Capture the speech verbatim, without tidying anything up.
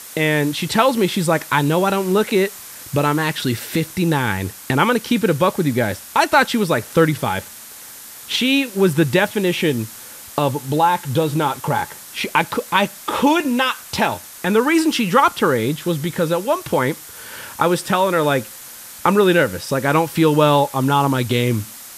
And she tells me, she's like, I know I don't look it, but I'm actually fifty-nine. And I'm going to keep it a buck with you guys. I thought she was like thirty-five. She was the definition of black does not crack. She, I, I could not tell. And the reason she dropped her age was because at one point, I was telling her, like, I'm really nervous. Like, I don't feel well. I'm not on my game.